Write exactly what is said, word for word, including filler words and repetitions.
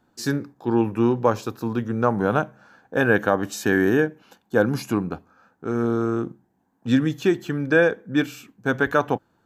Endeksin kurulduğu, başlatıldığı günden bu yana en rekabetçi seviyeye gelmiş durumda. yirmi iki Ekim'de bir P P K toplantısı